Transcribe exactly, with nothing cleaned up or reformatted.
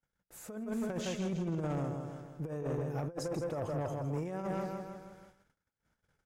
fünf verschiedene Wellen, aber es gibt auch noch mehr.